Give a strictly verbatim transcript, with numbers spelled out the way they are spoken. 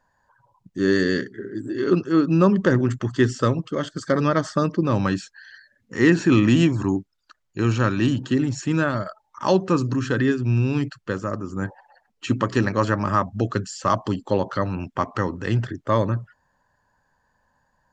É, eu, eu- não me pergunte por que são, que eu acho que esse cara não era santo, não, mas esse livro eu já li que ele ensina altas bruxarias muito pesadas, né? Tipo aquele negócio de amarrar a boca de sapo e colocar um papel dentro e tal, né?